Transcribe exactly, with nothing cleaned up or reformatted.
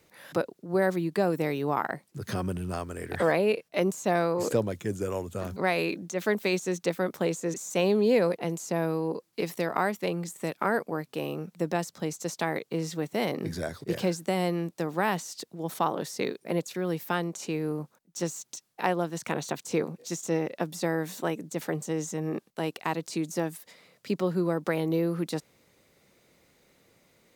But wherever you go, there you are. The common denominator. Right? And so... I tell my kids that all the time. Right. Different faces, different places, same you. And so if there are things that aren't working, the best place to start is within. Exactly. Because yeah. then the rest will follow suit. And it's really fun to just... I love this kind of stuff too. Just to observe like differences in like attitudes of people who are brand new, who just